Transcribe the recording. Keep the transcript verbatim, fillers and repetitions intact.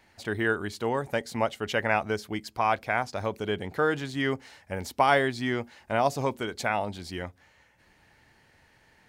Here at Restore. Thanks so much for checking out this week's podcast. I hope that it encourages you and inspires you, and I also hope that it challenges you.